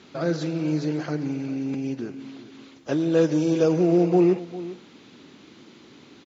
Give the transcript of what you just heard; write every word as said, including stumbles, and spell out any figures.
العزيز الحميد الذي له ملك